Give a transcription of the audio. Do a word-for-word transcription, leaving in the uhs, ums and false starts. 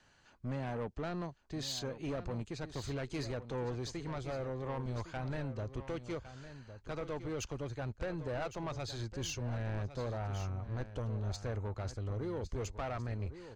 με αεροπλάνο της Ιαπωνικής Ακτοφυλακής για το δυστύχημα στο αεροδρόμιο Χανέντα του Τόκιο, κατά το οποίο σκοτώθηκαν πέντε άτομα. Θα συζητήσουμε τώρα με τον Στέργο Καστελορίου, ο οποίος παραμένει